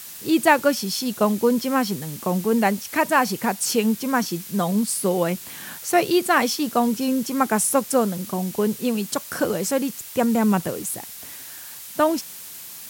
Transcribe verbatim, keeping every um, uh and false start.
以早阁是四公斤，即马是两公斤，但较早是较轻，即马是浓缩的。所以以早的四公斤，即马甲缩做两公斤，因为足渴的，所以你一点点嘛就会使。当